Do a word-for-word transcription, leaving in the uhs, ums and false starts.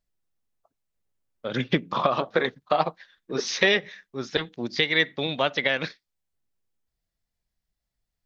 अरे बाप रे बाप। उससे उससे पूछे कि रे तुम बच गए ना।